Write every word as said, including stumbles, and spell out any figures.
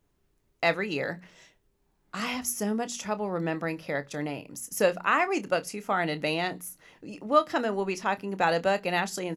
every year, I have so much trouble remembering character names. So if I read the book too far in advance, we'll come and we'll be talking about a book, and Ashley and